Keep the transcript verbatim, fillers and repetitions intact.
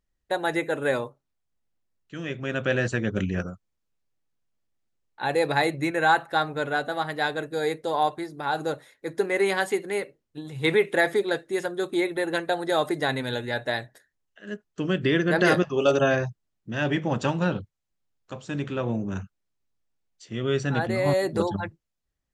क्या मजे कर रहे हो? क्यों, एक महीना पहले ऐसा क्या कर लिया था? अरे भाई, दिन रात काम कर रहा था वहां जाकर के। एक तो ऑफिस भाग दौड़। एक तो मेरे यहाँ से इतने हेवी ट्रैफिक लगती है, समझो कि एक डेढ़ घंटा मुझे ऑफिस जाने में लग जाता है। अरे तुम्हें डेढ़ घंटा यहाँ समझे? पे दो लग रहा है। मैं अभी पहुंचा हूँ घर। कब से निकला हुआ हूँ मैं? छह बजे से निकला हूँ, अभी अरे दो पहुंचा हूँ। घंटे